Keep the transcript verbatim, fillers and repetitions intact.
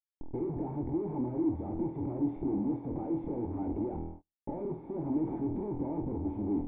ایک گاہک نے ہماری ذاتی سفارش کے لیے ستائش کا اظہار کیا اور اس سے ہمیں فطری طور پر خوشی ہوئی۔